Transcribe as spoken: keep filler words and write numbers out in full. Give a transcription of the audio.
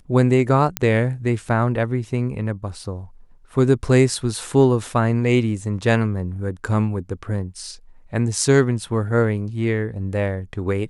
When they got there, they found everything in a bustle, for the place was full of fine ladies and gentlemen who had come with the prince, and the servants were hurrying here and there to wait